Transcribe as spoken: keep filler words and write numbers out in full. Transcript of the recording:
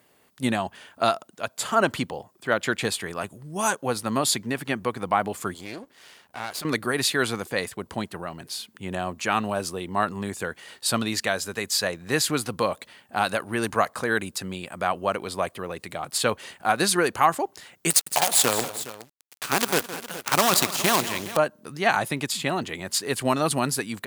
You know, uh, a ton of people throughout church history, like, what was the most significant book of the Bible for you? Uh, some of the greatest heroes of the faith would point to Romans, you know, John Wesley, Martin Luther, some of these guys that they'd say, this was the book uh, that really brought clarity to me about what it was like to relate to God. So uh, this is really powerful. It's also kind of a, I don't want to say challenging, but yeah, I think it's challenging. It's it's one of those ones that you've